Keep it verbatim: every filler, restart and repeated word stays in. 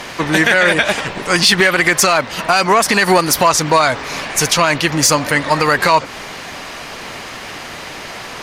Probably very. You should be having a good time. Um, we're asking everyone that's passing by to try and give me something on the red carpet.